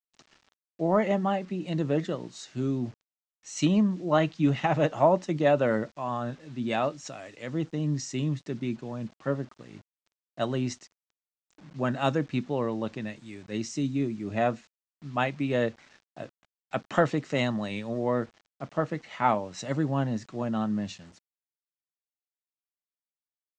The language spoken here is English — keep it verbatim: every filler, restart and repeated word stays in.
Or it might be individuals who seem like you have it all together on the outside. Everything seems to be going perfectly. At least when other people are looking at you, they see you. You have might be a a, a perfect family or a perfect house. Everyone is going on missions.